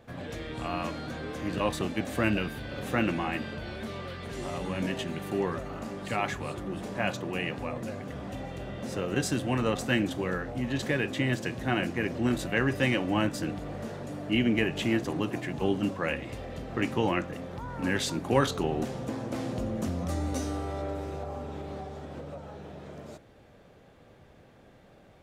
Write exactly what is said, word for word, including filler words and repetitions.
Uh, he's also a good friend of a friend of mine, uh, who I mentioned before, uh, Joshua, who passed away a while back. So this is one of those things where you just get a chance to kind of get a glimpse of everything at once, and you even get a chance to look at your golden prey. Pretty cool, aren't they? And there's some coarse gold.